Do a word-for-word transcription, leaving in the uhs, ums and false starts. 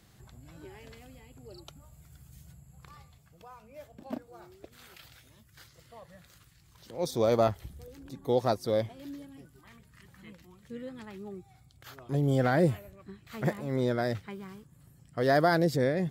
ย้ายแล้วย้ายด่วนผมว่างเงี้ยผมชอบดีกว่าผมชอบเนี่ยโอ้สวยป่ะจิโก้ขาดสวยคือเรื่องอะไรงงไม่มีอะไรไม่มีอะไรเขาย้ายเขาย้ายบ้านนี่เฉย